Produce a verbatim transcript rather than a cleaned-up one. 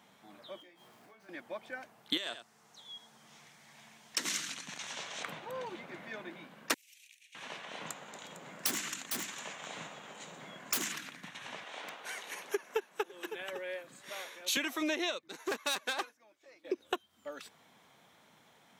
Okay, what was in there, buckshot? Yeah. Woo, you can feel the heat. Little narrow ass stock. Shoot it from the hip. That's what it's gonna take. Burst.